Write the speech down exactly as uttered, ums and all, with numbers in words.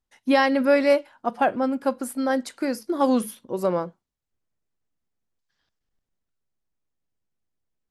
Yani böyle apartmanın kapısından çıkıyorsun, havuz o zaman.